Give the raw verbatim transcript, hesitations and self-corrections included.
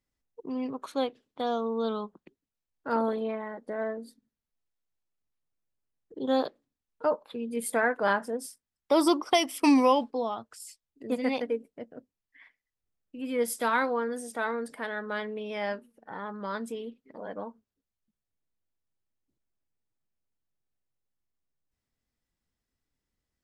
Mm, looks like the little. Oh yeah, it does. The oh, you do star glasses. Those look like from Roblox, isn't yeah, it? They do. You could do the star ones. The star ones kind of remind me of uh, Monty a little.